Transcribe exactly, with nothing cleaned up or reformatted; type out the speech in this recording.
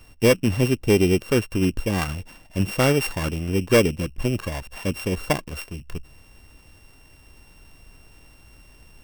Barton hesitated at first to reply, and Cyrus Harding regretted that Pencroft had so thoughtlessly put